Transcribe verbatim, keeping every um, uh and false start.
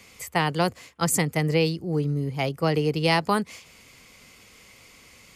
tárlat a Szentendrei Új Műhely Galériában.